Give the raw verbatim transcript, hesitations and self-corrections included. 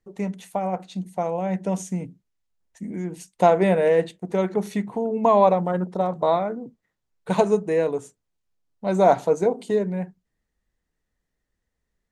o tempo de falar o que tinha que falar. Então, assim, tá vendo? É tipo, tem hora que eu fico uma hora a mais no trabalho por causa delas. Mas, ah, fazer o quê, né?